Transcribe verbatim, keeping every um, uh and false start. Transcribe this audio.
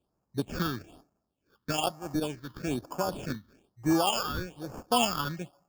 the truth. God reveals the truth. Question, do I respond